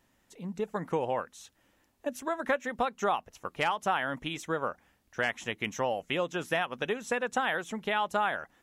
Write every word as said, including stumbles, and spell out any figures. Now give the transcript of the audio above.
in different cohorts. It's River Country Puck Drop. It's for Cal Tire in Peace River. Traction and control. Feel just that with the new set of tires from Cal Tire.